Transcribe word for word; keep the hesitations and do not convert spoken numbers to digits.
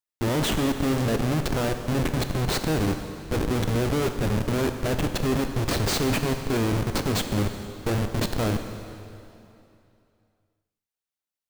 Wall Street is at any time an interesting study, but it was never been a more agitated and sensational period of its history than at this time.